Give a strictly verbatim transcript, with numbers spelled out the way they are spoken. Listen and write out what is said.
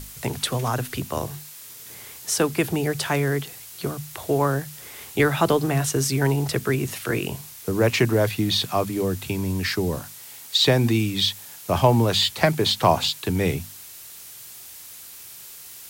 I think, to a lot of people. So give me your tired, your poor, your huddled masses yearning to breathe free. The wretched refuse of your teeming shore. Send these, the homeless tempest-tossed, to me.